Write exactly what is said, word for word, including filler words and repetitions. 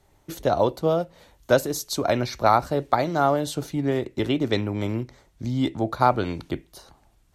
Der Autor, dass es zu einer Sprache beinahe so viele Redewendungen wie Vokabeln gibt.